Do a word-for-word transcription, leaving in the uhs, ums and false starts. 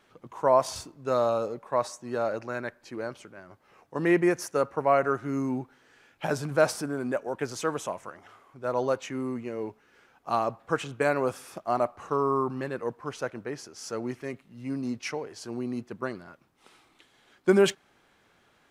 across the, across the uh, Atlantic to Amsterdam. Or maybe it's the provider who has invested in a network as a service offering that'll let you, you know, uh, purchase bandwidth on a per minute or per second basis. So we think you need choice, and we need to bring that. Then there's